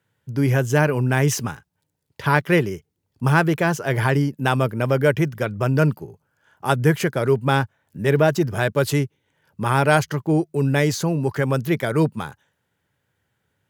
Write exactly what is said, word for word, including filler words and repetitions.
दुई हजार उन्नाइसमा, ठाकरेले महाविकास अघाडी नामक नवगठित गठबन्धनको अध्यक्षका रूपमा निर्वाचित भएपछि महाराष्ट्रको उन्नाइसौँ मुख्यमन्त्रीका रूपमा